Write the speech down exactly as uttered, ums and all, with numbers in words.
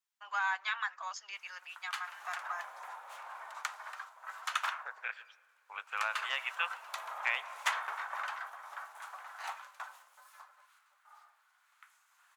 Gua nyaman kalau sendiri, lebih nyaman bareng-bareng. Kebetulan dia gitu, kayak